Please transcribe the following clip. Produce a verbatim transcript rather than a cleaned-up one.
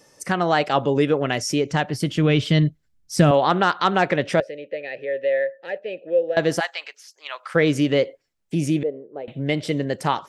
It's kind of like I'll believe it when I see it type of situation. So I'm not I'm not going to trust anything I hear there. I think Will Levis, I think it's, you know, crazy that he's even like mentioned in the top